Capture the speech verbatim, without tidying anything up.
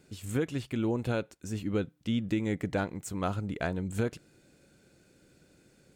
sich wirklich gelohnt hat, sich über die Dinge Gedanken zu machen, die einem wirklich